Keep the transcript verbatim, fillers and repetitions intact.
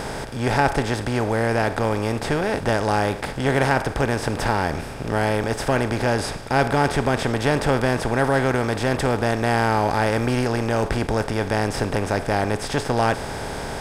you have to just be aware of that going into it, that like you're gonna have to put in some time, right? It's funny because I've gone to a bunch of Magento events, and whenever I go to a Magento event now, I immediately know people at the events and things like that, and it's just a lot